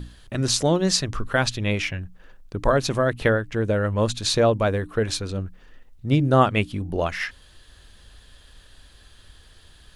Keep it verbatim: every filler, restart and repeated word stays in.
And the slowness and procrastination, the parts of our character that are most assailed by their criticism, need not make you blush.